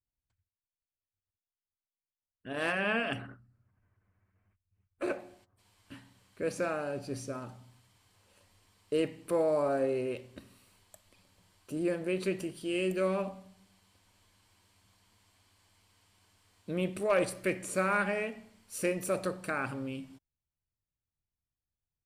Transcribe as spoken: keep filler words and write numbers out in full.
Eh, questa ci sta. E poi ti- io invece ti chiedo, mi puoi spezzare senza toccarmi?